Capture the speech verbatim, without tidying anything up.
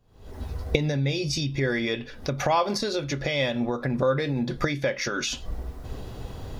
In the Meiji period, the provinces of Japan were converted into prefectures.